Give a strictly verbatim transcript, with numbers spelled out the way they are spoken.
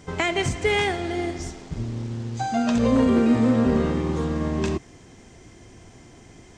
and it still is.